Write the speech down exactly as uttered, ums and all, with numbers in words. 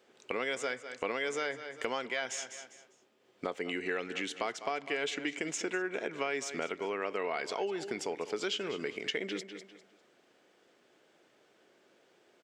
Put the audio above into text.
What am I going to say? What am I going to say? Come on, guess. Nothing you hear on the Juicebox podcast should be considered advice, medical or otherwise. Always consult a physician when making changes.